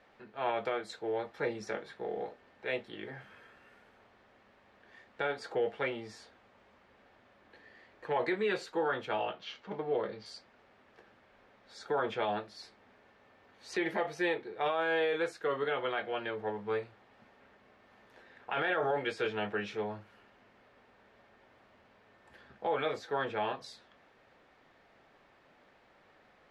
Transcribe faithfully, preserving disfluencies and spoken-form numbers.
Oh, don't score. Please don't score. Thank you. Don't score, please. Come on, give me a scoring chance for the boys. Scoring chance. seventy-five percent. Uh, let's go. We're going to win like one nil probably. I made a wrong decision, I'm pretty sure. Oh, another scoring chance.